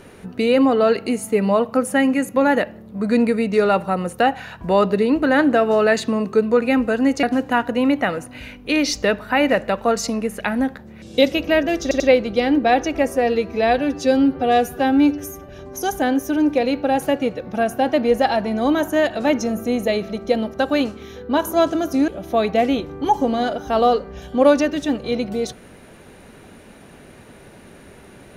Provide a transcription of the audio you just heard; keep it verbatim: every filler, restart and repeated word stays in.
bemalol iste'mol qilsangiz bo'ladi. Bugungi video lavhamizda bodring bilan davolash mumkin bo'lgan bir nechani taqdim etamiz. Eshitib hayratda qolishingiz aniq. Erkaklarda uchraydigan barcha kasalliklar uchun Prostamix, xususan surunkali prostatit, prostata bezi adenomasi va jinsiy zaiflikka nuqta qo'ying. Mahsulotimiz foydali, muhimi halol. Murojaat uchun ellik besh